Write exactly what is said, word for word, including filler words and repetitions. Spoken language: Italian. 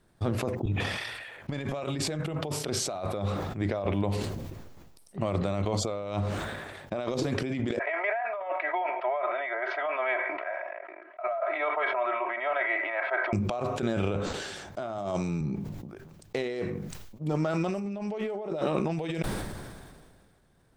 Infatti me ne parli sempre un po' stressata di Carlo. Guarda, è una cosa, è una cosa incredibile. E mi rendo anche conto, guarda Nico, che secondo me, eh, allora, io poi sono dell'opinione che in effetti un partner um, è, ma, ma non, non voglio guardare, non voglio